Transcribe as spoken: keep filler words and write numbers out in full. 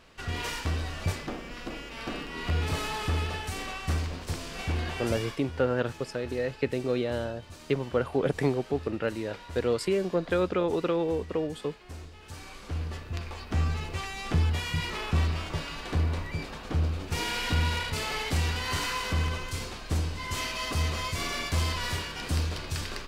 Con las distintas responsabilidades que tengo ya, tiempo para jugar tengo poco en realidad, pero sí encontré otro otro otro uso.